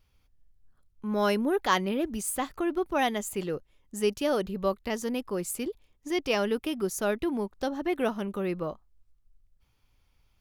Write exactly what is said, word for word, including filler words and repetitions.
মই মোৰ কাণেৰে বিশ্বাস কৰিব পৰা নাছিলো যেতিয়া অধিবক্তাজনে কৈছিল যে তেওঁলোকে গোচৰটো মুক্তভাৱে গ্ৰহণ কৰিব।